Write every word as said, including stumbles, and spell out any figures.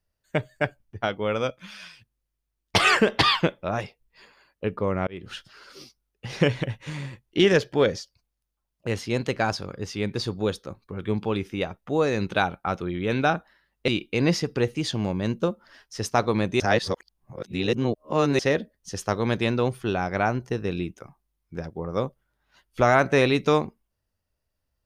¿De acuerdo? Ay, el coronavirus. Y después, el siguiente caso, el siguiente supuesto por el que un policía puede entrar a tu vivienda y en ese preciso momento se está cometiendo a eso, o de ser, se está cometiendo un flagrante delito, ¿de acuerdo? Flagrante delito,